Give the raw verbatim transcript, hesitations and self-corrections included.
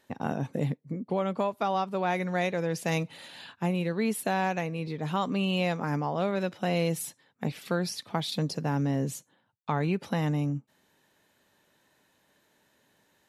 uh, they quote unquote fell off the wagon, right? Or they're saying, I need a reset. I need you to help me. I'm, I'm all over the place. My first question to them is, are you planning